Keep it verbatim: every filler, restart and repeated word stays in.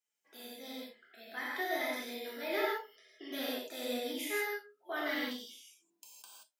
Desde el reparto de la telenovela de Televisa Juana Iris.